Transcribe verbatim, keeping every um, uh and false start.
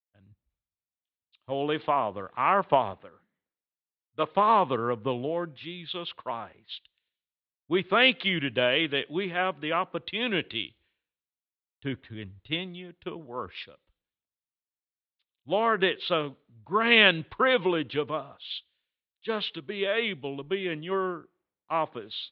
Holy Father, our Father, the Father of the Lord Jesus Christ, we thank you today that we have the opportunity to continue to worship. Lord, it's a grand privilege of us just to be able to be in your office